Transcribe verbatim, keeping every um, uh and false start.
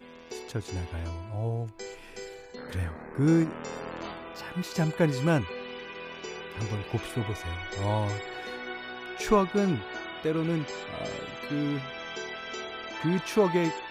스쳐 지나가요. 어, 그래요. 그 잠시 잠깐이지만 한번 곱씹어 보세요. 어, 추억은 때로는 어, 그, 그 추억의